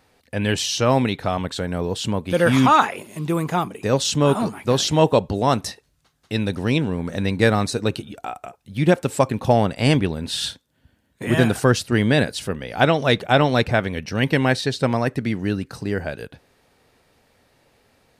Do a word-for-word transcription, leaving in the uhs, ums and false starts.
And there's so many comics I know, they'll smoke a that huge, are high and doing comedy. They'll smoke oh they'll God. smoke a blunt in the green room and then get on set. Like, uh, you'd have to fucking call an ambulance yeah. within the first three minutes for me. I don't like I don't like having a drink in my system. I like to be really clear-headed.